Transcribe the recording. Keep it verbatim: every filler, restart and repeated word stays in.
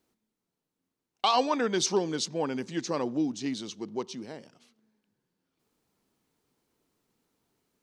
I wonder in this room this morning if you're trying to woo Jesus with what you have.